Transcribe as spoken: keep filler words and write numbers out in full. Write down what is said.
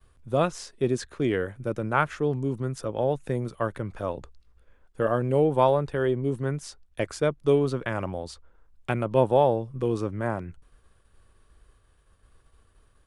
Thus, it is clear that the natural movements of all things are compelled. There are no voluntary movements except those of animals, and above all those of man.